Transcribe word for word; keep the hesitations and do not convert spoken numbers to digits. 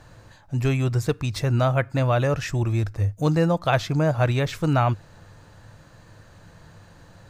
जो युद्ध से पीछे न हटने वाले और शूरवीर थे। उन दिनों काशी में हर्यश्व नाम